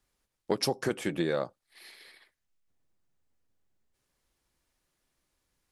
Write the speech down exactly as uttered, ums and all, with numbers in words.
O çok kötüydü ya.